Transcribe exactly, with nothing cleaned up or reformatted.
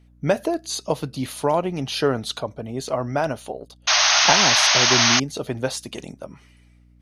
Methods of defrauding insurance companies are manifold, as are the means of investigating them.